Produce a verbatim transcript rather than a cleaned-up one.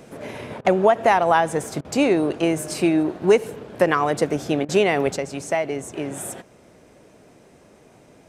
And what that allows us to do is to, with the knowledge of the human genome, which, as you said, is, is